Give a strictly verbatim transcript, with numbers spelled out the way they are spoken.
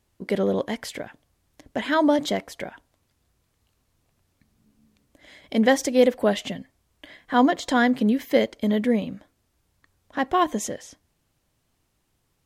We'll get a little extra. But how much extra? Investigative question. How much time can you fit in a dream? Hypothesis.